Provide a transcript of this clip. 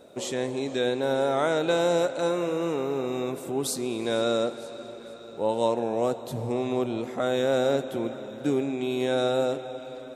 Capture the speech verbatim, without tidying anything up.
شهدنا على أنفسنا وغرتهم الحياة الدنيا